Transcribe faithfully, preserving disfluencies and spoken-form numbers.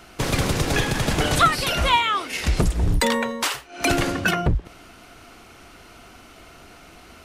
Target down!